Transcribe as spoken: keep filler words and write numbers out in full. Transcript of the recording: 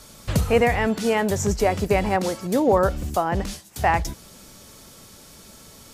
Hey there, M P N. This is Jackie Van Ham with your fun fact.